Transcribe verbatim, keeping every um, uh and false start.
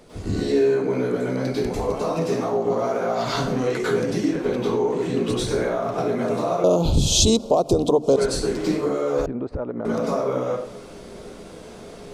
E un eveniment important inaugurarea noi clădiri pentru industria alimentară și poate într-o perspectivă industria alimentară